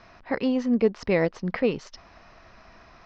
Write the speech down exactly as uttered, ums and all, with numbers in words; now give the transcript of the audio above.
Her ease and good spirits increased.